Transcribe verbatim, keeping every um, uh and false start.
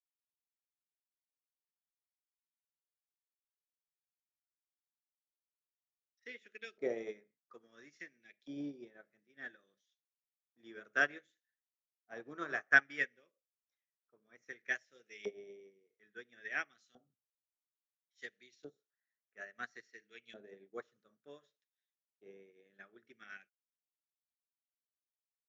Sí, yo creo que, como dicen aquí en Argentina los libertarios, algunos la están viendo, como es el caso de el dueño de Amazon, Jeff Bezos, que además es el dueño del Washington Post, que en la última